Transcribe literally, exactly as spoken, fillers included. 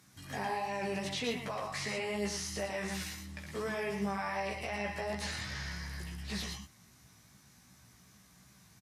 Um, the tube boxes, they've ruined my airbed. Just